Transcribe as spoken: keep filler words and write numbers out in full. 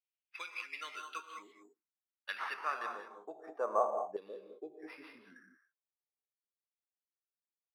Point culminant de Tokyo, elle sépare les monts Okutama des monts Okushishizu.